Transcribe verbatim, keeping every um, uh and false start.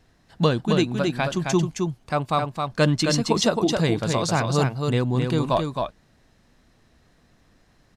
Bởi quy định vẫn khá chung chung chung, theo Phong cần chính sách hỗ trợ cụ thể và rõ ràng hơn nếu muốn kêu gọi.